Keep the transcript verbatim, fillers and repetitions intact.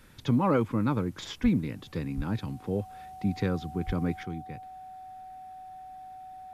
Tomorrow for another extremely entertaining night on four, details of which I'll make sure you get.